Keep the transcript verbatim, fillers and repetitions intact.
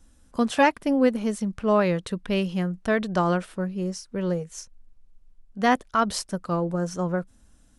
contracting with his employer to pay him thirty dollars for his release. That obstacle was overcome.